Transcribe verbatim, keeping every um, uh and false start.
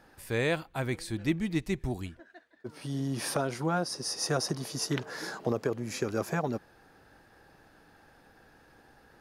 Faire avec ce début d'été pourri. Depuis fin juin, c'est assez difficile. On a perdu du chiffre d'affaires.